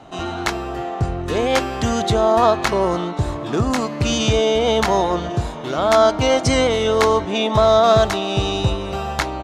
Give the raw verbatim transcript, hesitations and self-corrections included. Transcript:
একটু যখন লুকিয়ে মন লাগে যে অভিমানী